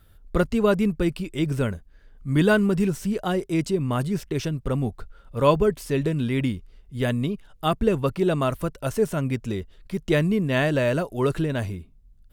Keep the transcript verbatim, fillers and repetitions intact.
प्रतिवादींपैकी एकजण, मिलानमधील सीआयएचे माजी स्टेशन प्रमुख रॉबर्ट सेल्डन लेडी यांनी आपल्या वकिलामार्फत असे सांगितले की त्यांनी न्यायालयाला ओळखले नाही.